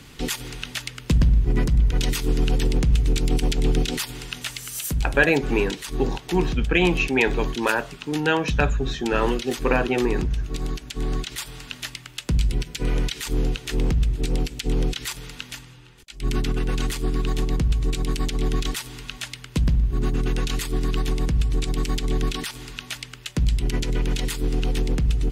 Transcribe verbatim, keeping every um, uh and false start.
Aparentemente, o recurso de preenchimento automático não está funcionando temporariamente.